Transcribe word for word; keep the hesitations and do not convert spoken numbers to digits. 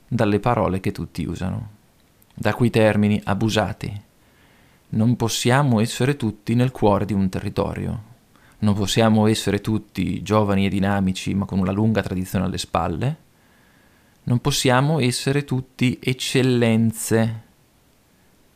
dalle parole che tutti usano, da quei termini abusati. Non possiamo essere tutti nel cuore di un territorio. Non possiamo essere tutti giovani e dinamici ma con una lunga tradizione alle spalle. Non possiamo essere tutti eccellenze